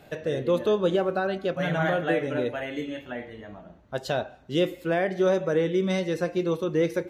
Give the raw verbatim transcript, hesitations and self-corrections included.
कहते हैं दोस्तों, भैया बता रहे हैं कि अपना नंबर दे देंगे। बरेली में फ्लाइट है हमारा। अच्छा, ये फ्लैट जो है बरेली में है, जैसा कि दोस्तों देख सकते